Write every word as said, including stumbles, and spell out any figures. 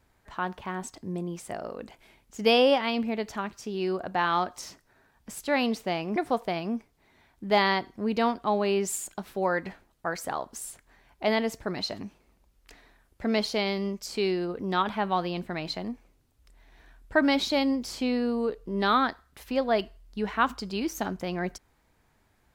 podcast minisode. Today, I am here to talk to you about a strange thing, wonderful thing that we don't always afford ourselves, and that is permission. Permission to not have all the information. Permission to not feel like you have to do something or t-